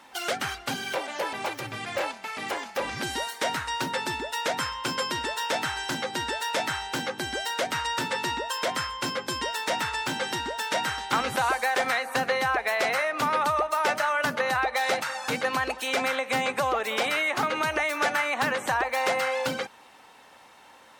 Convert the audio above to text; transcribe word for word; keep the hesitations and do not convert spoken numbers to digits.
हम सागर में सदे आ गए, महोबा दौड़ते आ गए, इत मन की मिल गई गोरी, हम मनई मनई हर्षा गए।